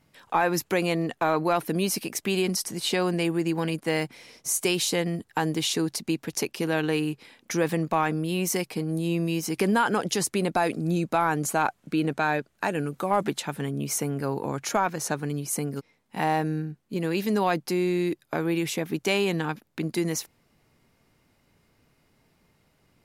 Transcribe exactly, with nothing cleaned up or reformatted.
I was bringing a wealth of music experience to the show, and they really wanted the station and the show to be particularly driven by music and new music, and that not just being about new bands, that being about, I don't know, Garbage having a new single or Travis having a new single. Um, you know, even though I do a radio show every day and I've been doing this